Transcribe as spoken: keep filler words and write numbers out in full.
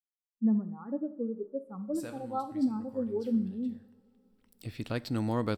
நம்ம நாடக குழுவுக்கு சம்பளம் தரவாவது நாடகம் ஓடணுமே. If you'd like to know more about